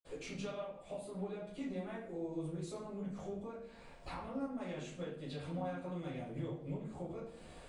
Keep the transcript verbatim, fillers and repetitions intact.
tushunchalar hosil bo'lyaptiki, demak, O'zbekistonning mulk huquqi ta'minlanmagan shu paytgacha himoya qilinmagan. Yo'q, mulk huquqi